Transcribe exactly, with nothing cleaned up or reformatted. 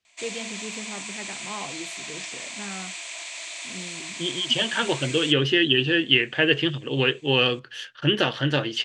对电视剧这块不太感冒，意思就是那。嗯，以以前看过很多，有些有些也拍的挺好的。我我很早很早以前